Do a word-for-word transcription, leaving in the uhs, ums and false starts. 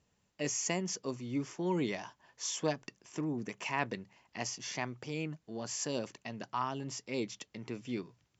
A sense of euphoria swept through the cabin as champagne was served and the islands edged into view.